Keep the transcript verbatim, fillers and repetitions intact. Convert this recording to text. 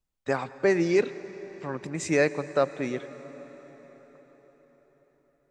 Te va a pedir, pero no tienes idea de cuánto te va a pedir.